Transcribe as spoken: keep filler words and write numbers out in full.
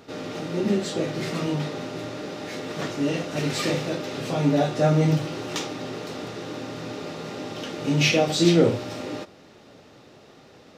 I didn't expect to find up there. I'd expect that to find that down in in shaft zero.